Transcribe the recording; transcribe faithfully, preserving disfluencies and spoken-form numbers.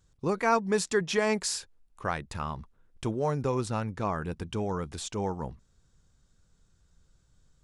"Look out, Mister Jenks!" cried Tom, to warn those on guard at the door of the storeroom.